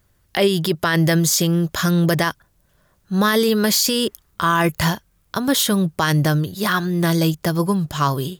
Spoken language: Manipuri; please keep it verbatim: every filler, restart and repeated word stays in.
ꯑꯩꯒꯤ ꯄꯥꯟꯗꯝꯁꯤꯡ ꯐꯪꯕꯗ ꯃꯥꯂꯦꯝ ꯑꯁꯤ ꯑꯔꯊ ꯑꯃꯁꯨꯡ ꯄꯥꯟꯗꯝ ꯌꯥꯝꯅ ꯂꯩꯇꯕꯒꯨꯝ ꯐꯥꯎꯏ꯫